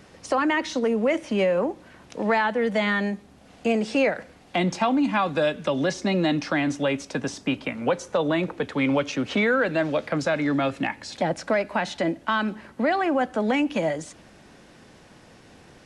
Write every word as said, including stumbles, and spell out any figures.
So I'm actually with you rather than in here. And tell me how the, the listening then translates to the speaking. What's the link between what you hear and then what comes out of your mouth next? That's a great question. Um, really what the link is,